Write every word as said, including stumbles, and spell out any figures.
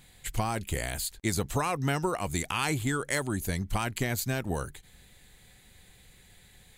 Podcast is a proud member of the I Hear Everything Podcast Network.